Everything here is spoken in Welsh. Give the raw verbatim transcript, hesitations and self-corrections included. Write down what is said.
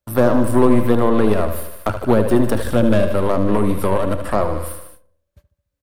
fe am flwyddyn o leiaf, ac wedyn dechrau meddwl am lwyddo yn y prawf.